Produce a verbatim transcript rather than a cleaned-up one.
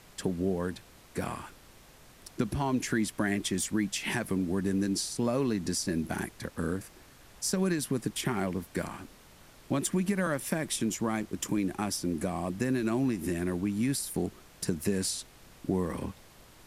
toward God. The palm tree's branches reach heavenward and then slowly descend back to earth. So it is with a child of God. Once we get our affections right between us and God, then and only then are we useful to this world.